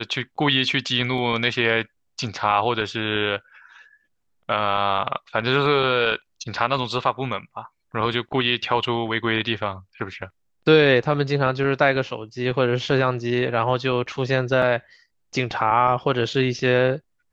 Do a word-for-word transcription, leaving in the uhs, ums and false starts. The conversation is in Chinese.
去故意去激怒那些警察，或者是呃，反正就是警察那种执法部门吧，然后就故意挑出违规的地方，是不是？对，他们经常就是带个手机或者是摄像机，然后就出现在警察或者是一些